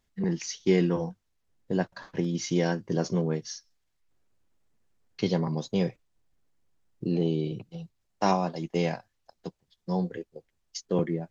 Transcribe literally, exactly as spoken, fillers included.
en el cielo, de la caricia de las nubes que llamamos nieve. Le, le encantaba la idea, tanto por su nombre como por su historia,